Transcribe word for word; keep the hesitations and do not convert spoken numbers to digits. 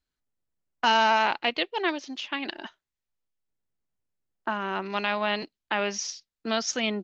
Uh, I did when I was in China. Um, when I went, I was mostly in